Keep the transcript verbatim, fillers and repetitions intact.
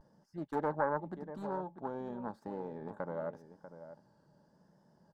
Si quieres jugar más competitivo, puedes, no sé, descargar, descargar